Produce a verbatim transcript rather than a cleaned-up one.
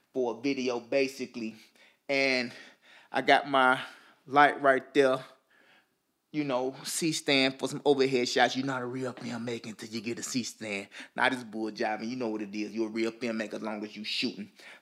for a video basically. And I got my light right there. You know, C-stand for some overhead shots. You're not a real filmmaker until you get a C-stand. Not this bull jiving. You know what it is. You're a real filmmaker as long as you shooting.